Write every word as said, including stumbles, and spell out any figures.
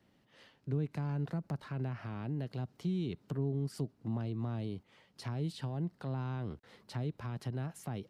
โดยการรับประทานอาหารนะครับที่ปรุงสุกใหม่ๆใช้ช้อนกลางใช้ภาชนะใส่